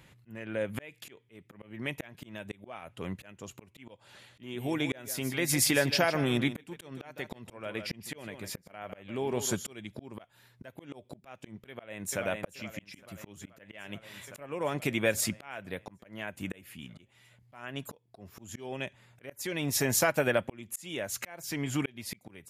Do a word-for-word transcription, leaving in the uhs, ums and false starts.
nel vecchio e probabilmente anche inadeguato impianto sportivo. Gli hooligans inglesi si lanciarono in ripetute ondate contro la recinzione che separava il loro settore di curva da quello occupato in prevalenza da pacifici tifosi italiani, fra loro anche diversi padri accompagnati dai figli. Panico, confusione, reazione insensata della polizia, scarse misure di sicurezza.